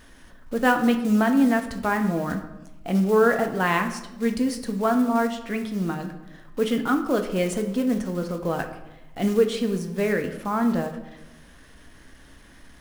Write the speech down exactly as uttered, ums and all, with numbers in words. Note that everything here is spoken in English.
without making money enough to buy more, and were at last reduced to one large drinking mug, which an uncle of his had given to little Gluck, and which he was very fond of.